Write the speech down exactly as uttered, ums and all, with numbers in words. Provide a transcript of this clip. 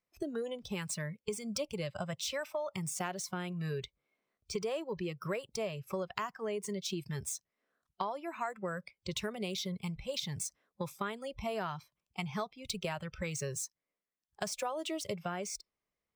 The moon in Cancer is indicative of a cheerful and satisfying mood. Today will be a great day full of accolades and achievements. All your hard work, determination, and patience will finally pay off and help you to gather praises. Astrologers advise